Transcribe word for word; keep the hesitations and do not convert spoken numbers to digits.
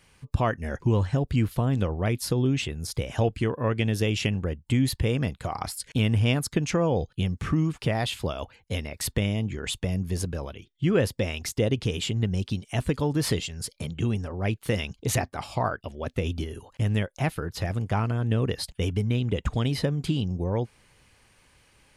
partner who will help you find the right solutions to help your organization reduce payment costs, enhance control, improve cash flow, and expand your spend visibility. U S. Bank's dedication to making ethical decisions and doing the right thing is at the heart of what they do, and their efforts haven't gone unnoticed. They've been named a twenty seventeen World